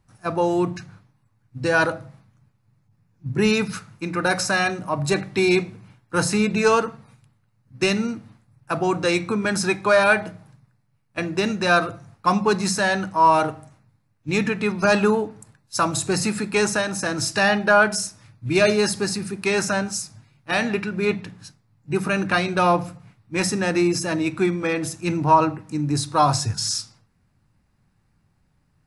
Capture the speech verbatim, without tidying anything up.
about their brief introduction, objective, procedure, then about the equipments required, and then their composition or nutritive value, some specifications and standards, B I S specifications, and little bit different kind of machineries and equipments involved in this process.